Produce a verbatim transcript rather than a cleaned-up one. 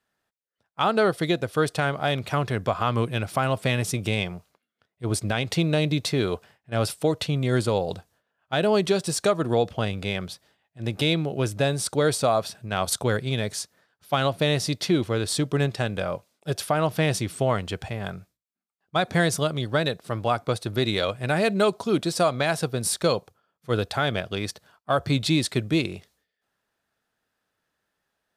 I'll never forget the first time I encountered Bahamut in a Final Fantasy game. It was nineteen ninety-two, and I was fourteen years old. I'd only just discovered role-playing games, and the game was then Squaresoft's, now Square Enix, Final Fantasy two for the Super Nintendo. It's Final Fantasy four in Japan. My parents let me rent it from Blockbuster Video, and I had no clue just how massive in scope, for the time at least, R P Gs could be.